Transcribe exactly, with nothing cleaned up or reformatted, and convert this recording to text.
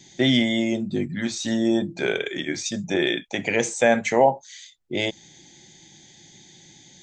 protéines, des glucides euh, et aussi des, des graisses saines, tu vois. Et